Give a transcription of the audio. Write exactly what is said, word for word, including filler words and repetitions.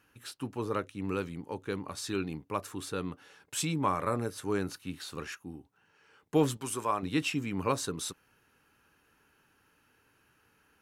s tupozrakým levým okem a silným platfusem přijímá ranec vojenských svršků. Povzbuzován ječivým hlasem